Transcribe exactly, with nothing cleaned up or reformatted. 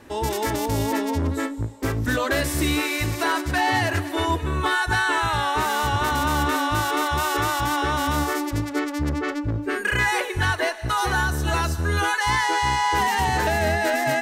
Florecita perfumada, reina de todas las flores.